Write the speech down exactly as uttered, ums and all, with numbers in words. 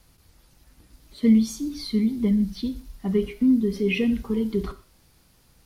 Celui-ci se lie d'amitié avec une de ses jeunes collègues de travail.